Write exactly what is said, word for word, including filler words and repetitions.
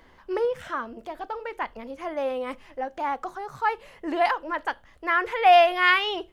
ไม่ขำแกก็ต้องไปจัดงานที่ทะเลไงแล้วแกก็ค่อยๆเลื้อยออกมาจากน้ำทะเลไง